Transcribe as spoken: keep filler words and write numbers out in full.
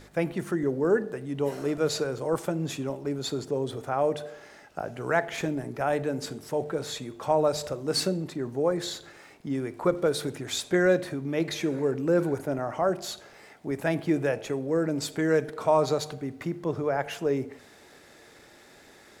Thank you for your word, that you don't leave us as orphans. You don't leave us as those without uh, direction and guidance and focus. You call us to listen to your voice. You equip us with your Spirit who makes your word live within our hearts. We thank you that your word and Spirit cause us to be people who actually